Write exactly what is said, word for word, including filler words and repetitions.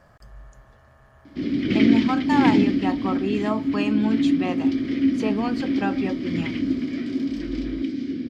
El mejor caballo que ha corrido fue Much Better, según su propia opinión.